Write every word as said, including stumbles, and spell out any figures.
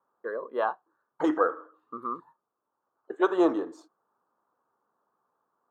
Material, yeah. Paper. Mm-hmm. If you're the Indians,